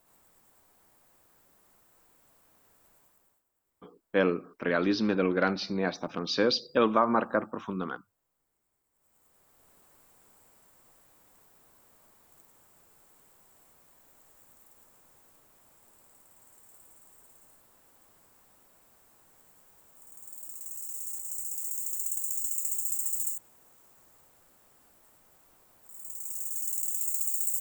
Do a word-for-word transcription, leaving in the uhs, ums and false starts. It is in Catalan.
El realisme del gran cineasta francès el va marcar profundament.